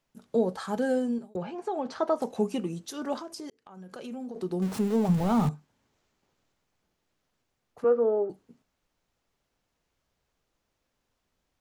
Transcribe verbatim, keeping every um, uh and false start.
어 다른 어 '행성을 찾아서 거기로 이주를 하지 않을까?' 이런 것도 너무 궁금한 거야. 그래서